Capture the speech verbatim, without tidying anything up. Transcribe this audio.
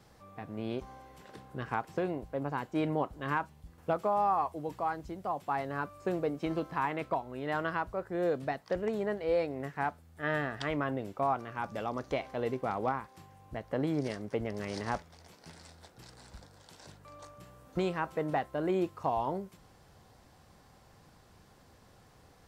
แบบนี้นะครับซึ่งเป็นภาษาจีนหมดนะครับแล้วก็อุปกรณ์ชิ้นต่อไปนะครับซึ่งเป็นชิ้นสุดท้ายในกล่องนี้แล้วนะครับก็คือแบตเตอรี่นั่นเองนะครับอ่าให้มาหนึ่งก้อนนะครับเดี๋ยวเรามาแกะกันเลยดีกว่าว่าแบตเตอรี่เนี่ยมันเป็นยังไงนะครับนี่ครับเป็นแบตเตอรี่ของ